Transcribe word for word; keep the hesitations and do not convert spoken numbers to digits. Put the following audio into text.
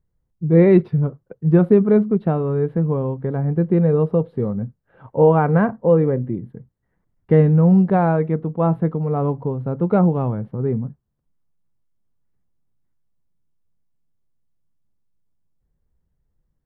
De hecho, yo siempre he escuchado de ese juego que la gente tiene dos opciones, o ganar o divertirse, que nunca que tú puedas hacer como las dos cosas. ¿Tú qué has jugado eso? Dime.